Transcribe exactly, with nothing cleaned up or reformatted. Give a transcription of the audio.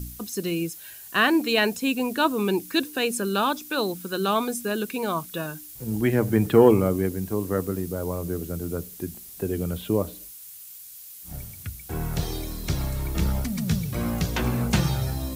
subsidies, and the Antiguan government could face a large bill for the llamas they're looking after. And we have been told, uh, we have been told verbally by one of the representatives that, that they're going to sue us.